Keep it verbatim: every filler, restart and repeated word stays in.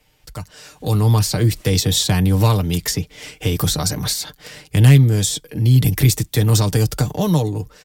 jotka on omassa yhteisössään jo valmiiksi heikossa asemassa. Ja näin myös niiden kristittyjen osalta, jotka on ollut